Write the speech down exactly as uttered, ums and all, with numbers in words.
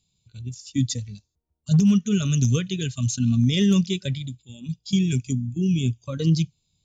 அது ஃபியூச்சர்ல. அது மட்டும் இல்லாம இந்த வெர்டிகல் ஃபார்ம்ஸ் நம்ம மேல் நோக்கியே கட்டிட்டு போகாம கீழ் நோக்கி பூமியை குடஞ்சி